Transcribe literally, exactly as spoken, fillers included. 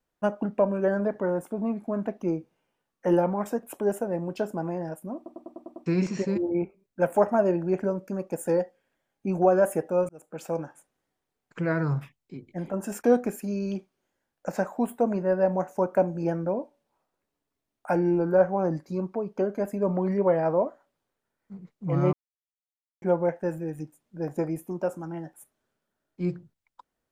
una culpa muy grande, pero después me di cuenta que el amor se expresa de muchas maneras, ¿no? Sí, Y sí, sí. que la forma de vivirlo no tiene que ser igual hacia todas las personas. Claro. Y, Entonces creo que sí, o sea, justo mi idea de amor fue cambiando a lo largo del tiempo y creo que ha sido muy liberador el wow. hecho de ver desde, desde distintas maneras. ¿Y